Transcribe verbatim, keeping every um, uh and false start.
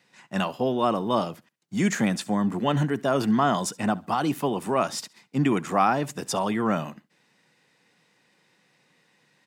and a whole lot of love, you transformed one hundred thousand miles and a body full of rust into a drive that's all your own.